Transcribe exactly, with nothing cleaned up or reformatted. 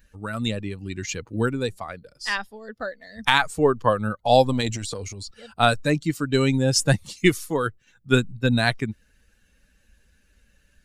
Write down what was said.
around the idea of leadership, where do they find us? At Forward Partner. At Forward Partner, all the major socials. Yep. Uh, thank you for doing this. Thank you for the, the knack and